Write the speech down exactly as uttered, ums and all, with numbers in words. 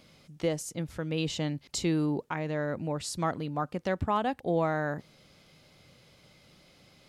this information to either more smartly market their product or